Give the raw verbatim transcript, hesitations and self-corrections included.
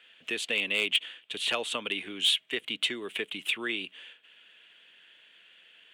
This day and age, to tell somebody who's fifty-two or fifty-three